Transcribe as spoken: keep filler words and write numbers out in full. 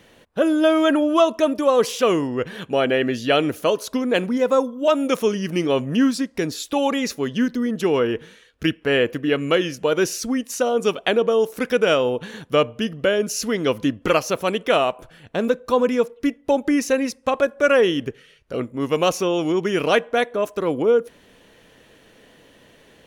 Hello and welcome to our show. My name is Jan Veldskoen and we have a wonderful evening of music and stories for you to enjoy. Prepare to be amazed by the sweet sounds of Annabel Frikadel, the big band swing of Die Brasse van die Kaap, and the comedy of Piet Pompies and his puppet parade. Don't move a muscle, we'll be right back after a word.